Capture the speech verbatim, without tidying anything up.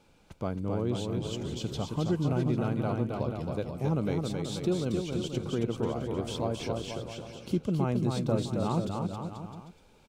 by Noise Industries. It's a one hundred ninety-nine dollar plugin that animates still images to create a variety of slideshows. Keep in mind this does not